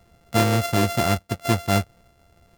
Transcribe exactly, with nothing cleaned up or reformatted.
Canlı sayısı arttıkça fark